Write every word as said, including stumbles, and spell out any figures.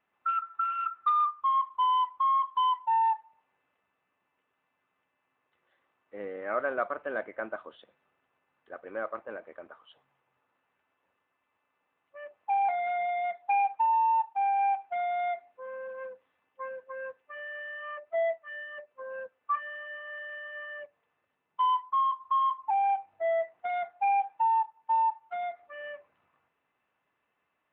Eh, ahora en la parte en la que canta José. La primera parte en la que canta José.